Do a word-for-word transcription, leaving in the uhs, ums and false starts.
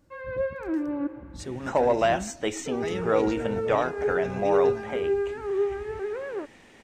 Coalesce, they seem to grow even darker and more opaque.